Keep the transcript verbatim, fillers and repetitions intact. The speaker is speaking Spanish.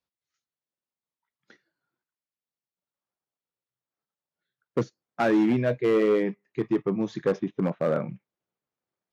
Pues adivina qué, qué tipo de música es System of a Down.